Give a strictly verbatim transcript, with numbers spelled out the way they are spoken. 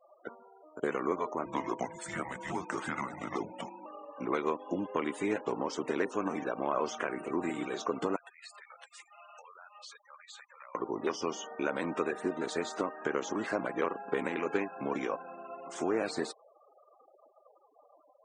Pero luego cuando la policía metió al cajero en el auto. Luego, un policía tomó su teléfono y llamó a Oscar y Trudy y les contó la triste noticia. Hola, señor y señora orgullosos, lamento decirles esto, pero su hija mayor, Penélope, murió. Fue asesinada.